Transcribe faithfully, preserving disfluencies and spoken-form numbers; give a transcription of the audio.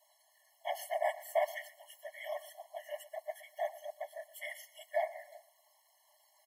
Es faran fases posteriors amb majors capacitats de passatgers i càrrega.